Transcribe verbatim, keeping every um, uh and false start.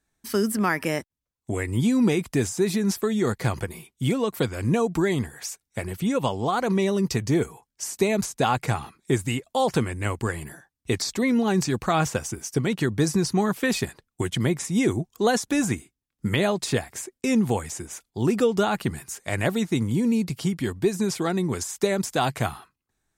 Foods Market. When you make decisions for your company, you look for the no-brainers. And if you have a lot of mailing to do, Stamps dot com is the ultimate no-brainer. It streamlines your processes to make your business more efficient, which makes you less busy. Mail checks, invoices, legal documents, and everything you need to keep your business running with Stamps dot com.